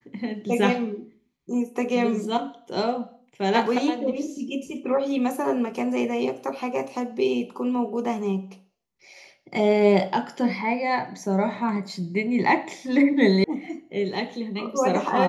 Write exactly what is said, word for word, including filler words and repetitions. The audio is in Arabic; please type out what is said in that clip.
صح. إنستجرام، إنستجرام. بالضبط آه، فلأ طب قولي لي فعلًا لو أنتِ نِفْسي. جيتِ تروحي مثلًا مكان زي ده، إيه أكتر حاجة تحبي تكون موجودة هناك؟ آآ أكتر حاجة بصراحة هتشدّني الأكل، لإن الأكل هناك واضح أوي بصراحة